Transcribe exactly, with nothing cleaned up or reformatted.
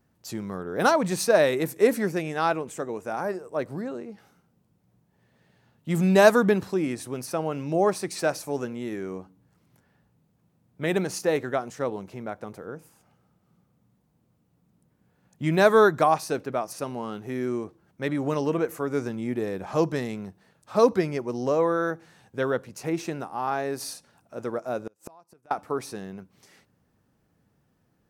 to murder. And I would just say, if, if you're thinking, I don't struggle with that, I, like, really? You've never been pleased when someone more successful than you made a mistake or got in trouble and came back down to earth? You never gossiped about someone who maybe went a little bit further than you did, hoping, hoping it would lower their reputation, the eyes, uh, the, uh, the thoughts of that person.